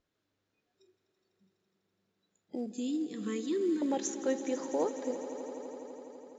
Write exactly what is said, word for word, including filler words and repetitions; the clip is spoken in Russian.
День военно-морской пехоты?